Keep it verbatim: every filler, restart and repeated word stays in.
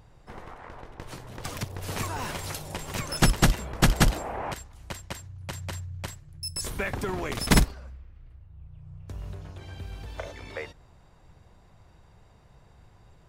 Spectre waste.